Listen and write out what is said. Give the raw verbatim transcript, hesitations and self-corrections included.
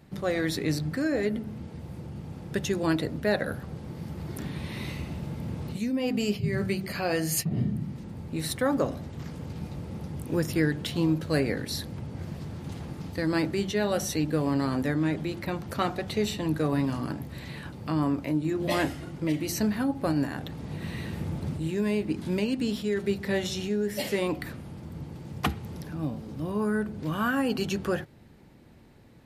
Players is good, but you want it better. You may be here because you struggle with your team players. There might be jealousy going on. There might be com- competition going on. Um, and you want maybe some help on that. You may be, may be here because you think, oh, Lord, why did you put